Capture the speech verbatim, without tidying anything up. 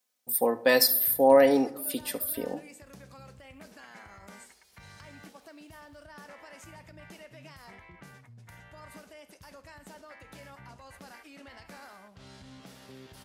for Best Foreign Feature Film.